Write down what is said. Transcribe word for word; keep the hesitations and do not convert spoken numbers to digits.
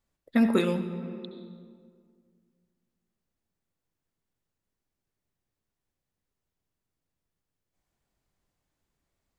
Tranquilo.